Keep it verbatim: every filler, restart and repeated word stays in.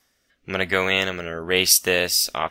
I'm going to go in, I'm going to erase this off